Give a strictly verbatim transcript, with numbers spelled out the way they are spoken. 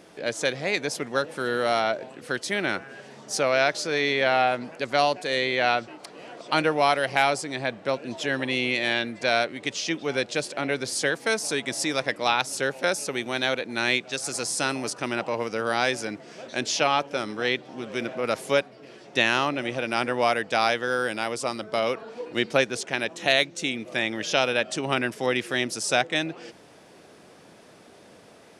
I said, hey, this would work for, uh, for tuna. So I actually um, developed a uh, underwater housing I had built in Germany, and uh, we could shoot with it just under the surface, so you can see like a glass surface. So we went out at night just as the sun was coming up over the horizon and shot them right with about a foot down, and we had an underwater diver, and I was on the boat. We played this kind of tag team thing. We shot it at two hundred forty frames a second.